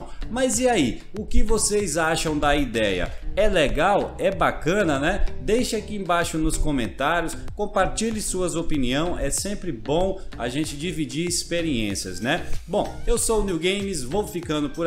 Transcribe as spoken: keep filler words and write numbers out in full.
Mas e aí, o que vocês acham da ideia? É legal? É bacana, né? Deixa aqui embaixo nos comentários, compartilhe suas opiniões, é sempre bom a gente dividir experiências, né? Bom, eu sou o New Games, vou ficando por